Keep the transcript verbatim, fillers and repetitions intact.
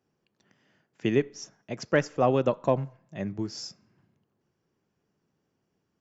Phillips Xpressflower dot com and Boost